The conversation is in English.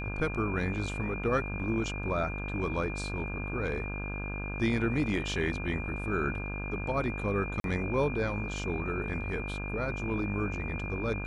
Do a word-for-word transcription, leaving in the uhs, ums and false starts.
The pepper ranges from a dark bluish black to a light silver gray, the intermediate shades being preferred, the body color coming well down the shoulder and hips, gradually merging into the leg